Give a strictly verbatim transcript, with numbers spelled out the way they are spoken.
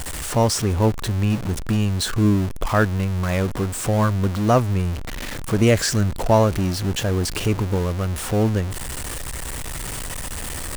falsely hoped to meet with beings who, pardoning my outward form, would love me for the excellent qualities which I was capable of unfolding.